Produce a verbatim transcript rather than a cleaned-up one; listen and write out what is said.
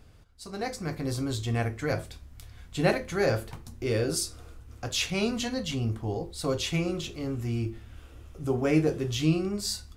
So the next mechanism is genetic drift. Genetic drift is a change in the gene pool, so a change in the, the way that the genes